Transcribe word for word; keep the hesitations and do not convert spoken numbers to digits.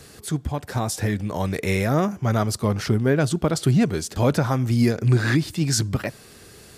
Zu Podcast Helden on Air. Mein Name ist Gordon Schönwelder. Super, dass du hier bist. Heute haben wir ein richtiges Brett